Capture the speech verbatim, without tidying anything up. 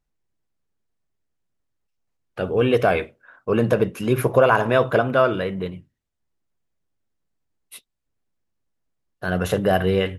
طب قول لي طيب، قول لي انت بتليك في الكرة العالمية والكلام ده ولا ايه الدنيا؟ انا بشجع الريال.